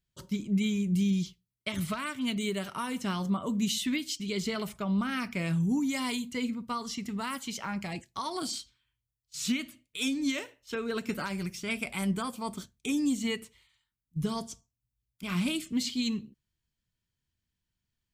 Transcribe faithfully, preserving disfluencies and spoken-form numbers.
die, die, die ervaringen die je daaruit haalt, maar ook die switch die jij zelf kan maken, hoe jij tegen bepaalde situaties aankijkt, alles zit in je, zo wil ik het eigenlijk zeggen. En dat wat er in je zit, dat ja, heeft misschien